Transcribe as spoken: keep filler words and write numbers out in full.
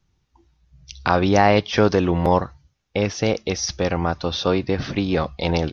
Había hecho del humor ese espermatozoide frío en él.